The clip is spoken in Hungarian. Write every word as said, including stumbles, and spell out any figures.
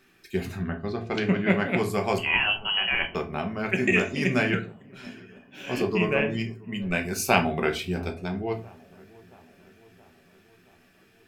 Kértem meg hazafelé, hogy ő meghozza haza. Adnám, mert innen, innen jön az a dolog, ami minden, számomra is hihetetlen volt.